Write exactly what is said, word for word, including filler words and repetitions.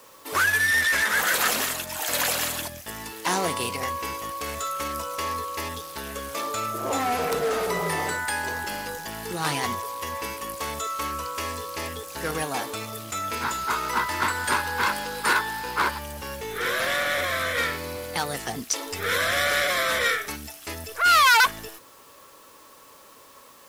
Alligator. Lion. Gorilla. Elephant.